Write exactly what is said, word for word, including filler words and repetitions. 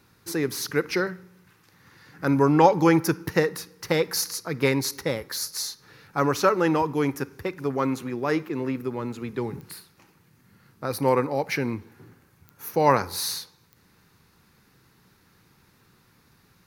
of Scripture, and we're not going to pit texts against texts, and we're certainly not going to pick the ones we like and leave the ones we don't. That's not an option for us.